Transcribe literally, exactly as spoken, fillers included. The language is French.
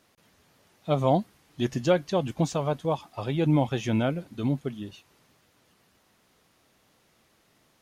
Avant, il était directeur du conservatoire à rayonnement régional de Montpellier.